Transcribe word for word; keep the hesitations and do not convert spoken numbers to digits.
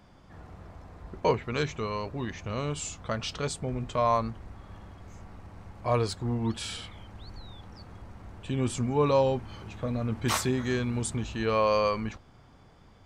Oh, ich bin echt äh, ruhig, ne? Ist kein Stress momentan. Alles gut. Tino ist im Urlaub. Ich kann an den P C gehen, muss nicht hier mich